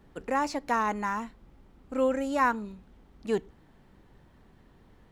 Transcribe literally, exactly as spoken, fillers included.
หยุดราชการนะรู้หรือยังหยุด